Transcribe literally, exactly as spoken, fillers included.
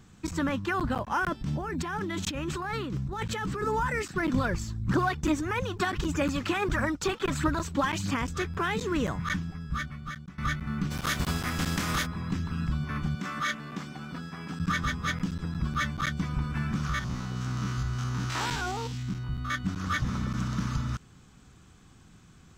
to make you go up or down to change lane. Watch out for the water sprinklers. Collect as many duckies as you can to earn tickets for the Splashtastic prize wheel.